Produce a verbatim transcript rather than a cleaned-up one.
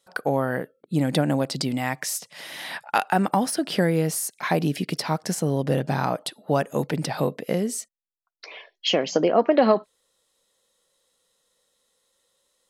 or, you know, don't know what to do next. I'm also curious, Heidi, if you could talk to us a little bit about what Open to Hope is. Sure. So the Open to Hope